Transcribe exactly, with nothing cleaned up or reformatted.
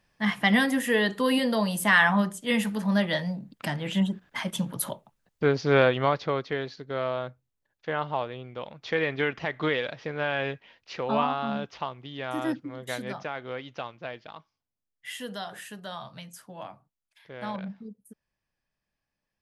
哎，反正就是多运动一下，然后认识不同的人，感觉真是还挺不错。是是，羽毛球确实是个非常好的运动，缺点就是太贵了。现在球哦，啊、场地啊什对对对，么，感觉是的，价格一涨再涨。是的，是的，没错儿。那我对，们这次